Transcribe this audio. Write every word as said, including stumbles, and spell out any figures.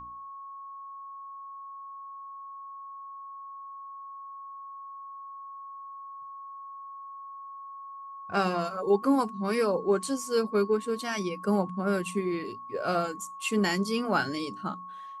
呃，我跟我朋友，我这次回国休假也跟我朋友去，呃，去南京玩了一趟。